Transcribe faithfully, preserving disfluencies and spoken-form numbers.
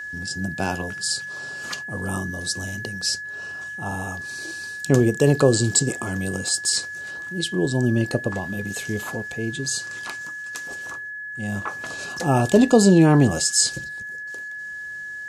and the battles around those landings. Uh, here we get. Then it goes into the army lists. These rules only make up about maybe three or four pages. Yeah. Uh, then it goes into the army lists.